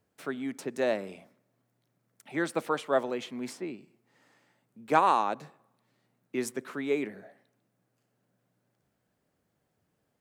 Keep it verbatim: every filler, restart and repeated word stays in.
for you today. Here's the first revelation we see. God is the creator.